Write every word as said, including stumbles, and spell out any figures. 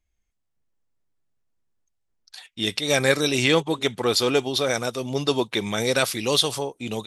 Y es que gané religión porque el profesor le puso a ganar a todo el mundo porque el man era filósofo y no